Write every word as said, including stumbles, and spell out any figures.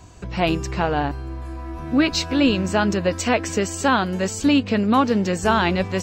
a paint color which gleams under the Texas sun. The sleek and modern design of the